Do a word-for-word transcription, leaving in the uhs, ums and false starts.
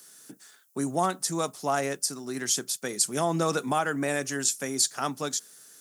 We want to apply it to the leadership space. We all know that modern managers face complex